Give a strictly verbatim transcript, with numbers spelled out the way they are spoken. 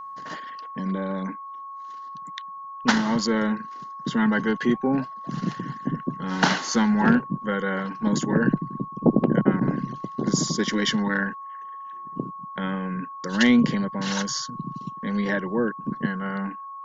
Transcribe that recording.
and uh, you know, I was uh, surrounded by good people. Uh, some weren't, but uh, most were. Um, this is a situation where um, the rain came up on us, and we had to work, and uh,